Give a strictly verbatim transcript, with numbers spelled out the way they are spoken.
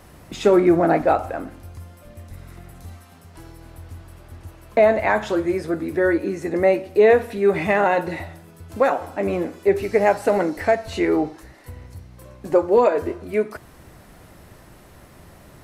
show you when I got them. And actually these would be very easy to make if you had, well, I mean, if you could have someone cut you the wood, you could